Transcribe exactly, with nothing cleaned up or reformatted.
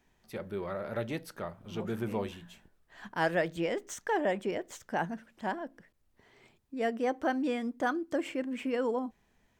była radziecka, żeby Możliwe. wywozić. A radziecka, radziecka, tak. Jak ja pamiętam, to się wzięło